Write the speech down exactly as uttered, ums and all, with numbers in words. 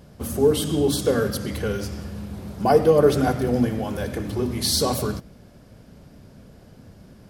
before school starts, because my daughter's not the only one that completely suffered.